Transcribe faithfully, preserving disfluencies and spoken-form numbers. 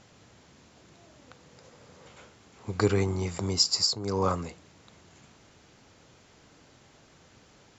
гренни вместе с миланой